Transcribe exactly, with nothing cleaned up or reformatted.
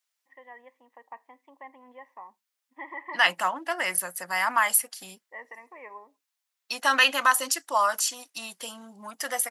que eu já li, assim, foi quatrocentos e cinquenta em um dia só. Não, então, beleza. Você vai amar isso aqui. É tranquilo. E também tem bastante plot e tem muito dessa